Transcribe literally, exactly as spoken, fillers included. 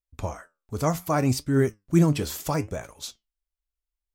apart. With our fighting spirit, we don't just fight battles.